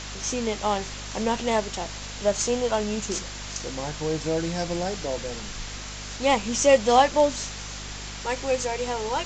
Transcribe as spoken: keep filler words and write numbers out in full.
I've seen it on, I'm not going to advertise, but I've seen it on YouTube. The microwaves already have a light bulb in them. Yeah, he said the light bulbs, microwaves already have a light